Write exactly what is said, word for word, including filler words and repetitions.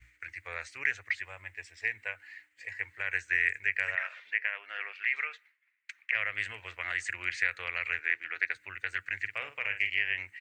Principado de Asturias, aproximadamente sesenta ejemplares de, de, cada, de cada uno de los libros, que ahora mismo pues, van a distribuirse a toda la red de bibliotecas públicas del Principado para que lleguen